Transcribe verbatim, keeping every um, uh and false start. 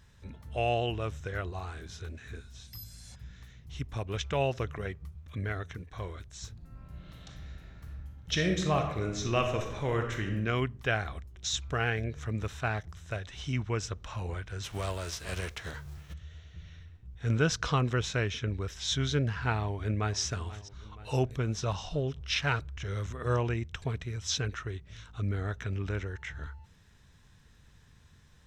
all of their lives in his. He published all the great American poets. James Lauchlin's love of poetry, no doubt, sprang from the fact that he was a poet as well as editor. And this conversation with Susan Howe and myself opens a whole chapter of early twentieth century American literature.